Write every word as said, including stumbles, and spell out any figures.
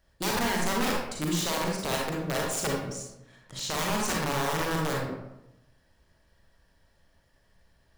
Even as I went, two shadows darkened red circles, the shadows of my own room.